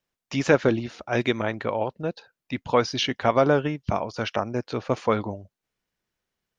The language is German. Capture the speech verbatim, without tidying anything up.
Dieser verlief allgemein geordnet, die preußische Kavallerie war außerstande zur Verfolgung.